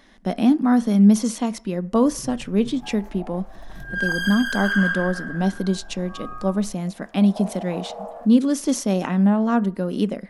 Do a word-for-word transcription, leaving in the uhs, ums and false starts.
But Aunt Martha and Missus Saxby are both such rigid church people that they would not darken the doors of the Methodist Church at Plover Sands for any consideration. Needless to say, I am not allowed to go either.